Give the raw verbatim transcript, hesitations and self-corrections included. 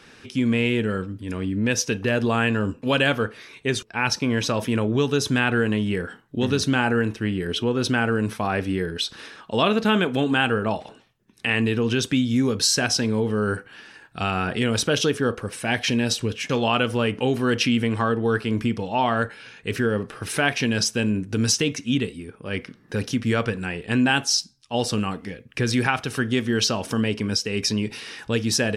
you made, or, you know, you missed a deadline or whatever, is asking yourself, you know, will this matter in a year? Will mm-hmm. this matter in three years? Will this matter in five years? A lot of the time it won't matter at all. And it'll just be you obsessing over, uh, you know, especially if you're a perfectionist, which a lot of like overachieving, hardworking people are. If you're a perfectionist, then the mistakes eat at you, like they'll keep you up at night. And that's also not good, because you have to forgive yourself for making mistakes. And you, like you said,